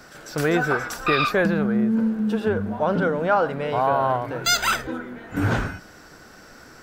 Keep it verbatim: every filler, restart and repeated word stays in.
什么意思？点雀是什么意思？就是王者荣耀里面一个、哦、对。